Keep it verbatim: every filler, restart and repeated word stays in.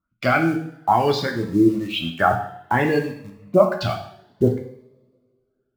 ganz außergewöhnlichen Gast, einen Doktor.